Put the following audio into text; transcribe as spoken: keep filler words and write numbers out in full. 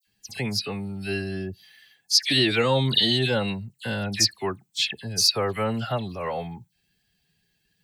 någonting som vi skriver om i den eh, Discord-servern handlar om